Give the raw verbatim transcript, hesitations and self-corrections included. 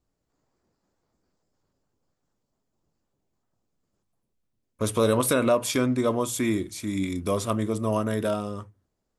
Pues podríamos tener la opción, digamos, si, si dos amigos no van a ir a,